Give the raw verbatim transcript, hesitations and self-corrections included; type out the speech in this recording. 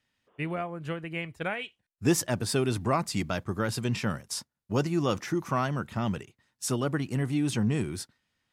Be well, enjoy the game tonight. This episode is brought to you by Progressive Insurance. Whether you love true crime or comedy, celebrity interviews or news,